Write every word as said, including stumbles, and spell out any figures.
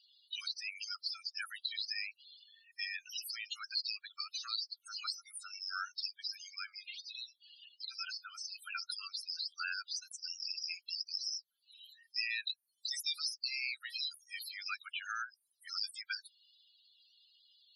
posting episodes every Tuesday, and hopefully enjoy this topic about trust. We're always looking for more topics that you might be interested in. You can let us know at Sophie dot com slash labs. That's L A A B S. And please leave us a review if you like what you heard. We love the feedback.